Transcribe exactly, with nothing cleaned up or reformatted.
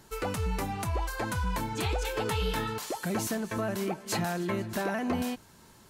कैसन परीक्षा लेतानी